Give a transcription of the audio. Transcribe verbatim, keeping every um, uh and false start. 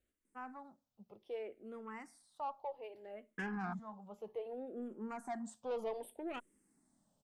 estavam... Porque não é só correr, né? Uhum. No jogo, você tem um, um, uma certa explosão muscular.